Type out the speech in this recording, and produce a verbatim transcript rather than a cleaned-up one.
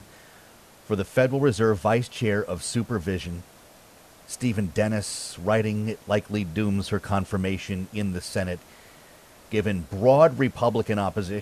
For the Federal Reserve Vice Chair of Supervision, Stephen Dennis, writing it likely dooms her confirmation in the Senate, given broad Republican opposition